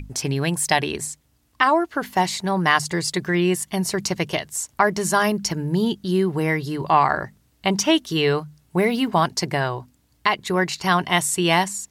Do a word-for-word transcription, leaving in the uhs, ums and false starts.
continuing studies. Our professional master's degrees and certificates are designed to meet you where you are and take you where you want to go. At Georgetown S C S,